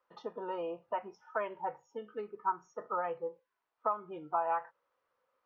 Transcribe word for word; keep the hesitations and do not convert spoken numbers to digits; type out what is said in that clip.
to believe that his friend had simply become separated from him by accident.